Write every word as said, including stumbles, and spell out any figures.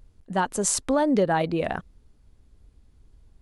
That's a splendid idea.